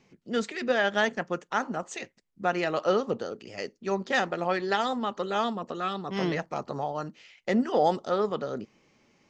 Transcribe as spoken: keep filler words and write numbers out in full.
Nu ska vi börja räkna på ett annat sätt vad det gäller överdödlighet. John Campbell har ju larmat och larmat och larmat mm. om detta, att de har en enorm överdödlighet